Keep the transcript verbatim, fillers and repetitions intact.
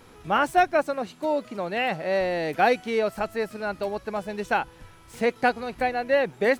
まさかその飛行機のね、えー、外形を撮影するなんて思ってませんでした。せっかくの機会なんでベス